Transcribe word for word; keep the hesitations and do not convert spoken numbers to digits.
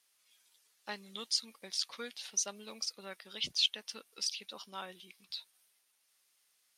Eine Nutzung als Kult-, Versammlungs- oder Gerichtsstätte ist jedoch naheliegend.